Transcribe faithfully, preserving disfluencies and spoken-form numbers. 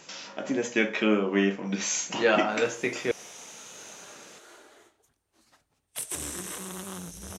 I think let's steer clear away from this topic. Yeah, let's stay clear.